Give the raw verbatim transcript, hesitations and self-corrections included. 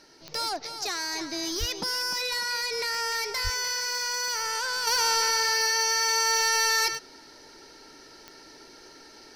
तो चांद ये बोला नादान,